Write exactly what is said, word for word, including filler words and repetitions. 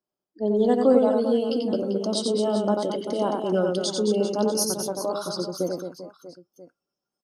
Gainerako eragileekin berdintasunean bat egitea edo hauteskundeetan zartakoa jasotzea.